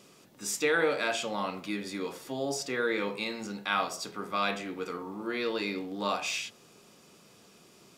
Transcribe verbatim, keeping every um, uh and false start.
The stereo echelon gives you a full stereo ins and outs to provide you with a really lush